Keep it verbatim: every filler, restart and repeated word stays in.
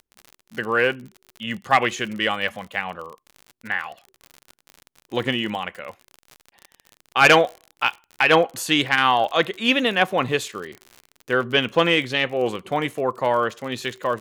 the grid, you probably shouldn't be on the F one calendar now. Looking at you, Monaco. I don't, I, I don't see how, like, even in F one history, there have been plenty of examples of twenty-four cars, twenty-six cars.